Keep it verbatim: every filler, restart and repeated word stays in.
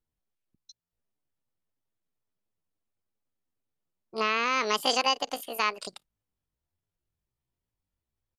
Ah, mas você já deve ter pesquisado o que que